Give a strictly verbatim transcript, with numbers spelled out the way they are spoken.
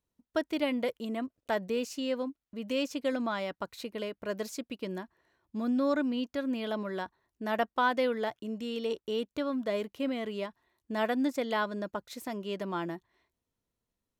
മുപ്പത്തിരണ്ട് ഇനം തദ്ദേശീയവും വിദേശികളുമായ പക്ഷികളെ പ്രദർശിപ്പിക്കുന്ന മുന്നൂറ് മീറ്റർ നീളമുള്ള നടപ്പാതയുള്ള ഇന്ത്യയിലെ ഏറ്റവും ദൈർഘ്യമേറിയ നടന്നുചെല്ലാവുന്ന പക്ഷിസങ്കേതമാണ്